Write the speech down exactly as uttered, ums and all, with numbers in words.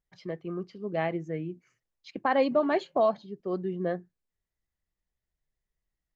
né? Tem muitos lugares aí. Acho que Paraíba é o mais forte de todos, né?